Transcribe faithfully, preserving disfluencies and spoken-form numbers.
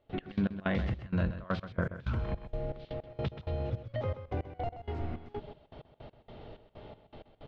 between the light and the dark area.